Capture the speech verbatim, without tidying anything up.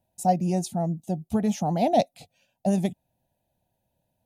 ideas from the British Romantic and the